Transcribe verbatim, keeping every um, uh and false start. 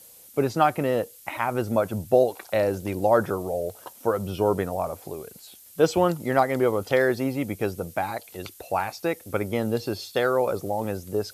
but it's not gonna have as much bulk as the larger roll for absorbing a lot of fluids. This one, you're not gonna be able to tear as easy because the back is plastic, but again, this is sterile as long as this